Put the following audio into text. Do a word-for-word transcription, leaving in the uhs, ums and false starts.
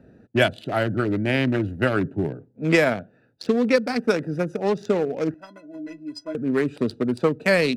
Yes, I agree. The name is very poor. Yeah. So we'll get back to that because that's also a comment we're making is slightly racialist, but it's okay.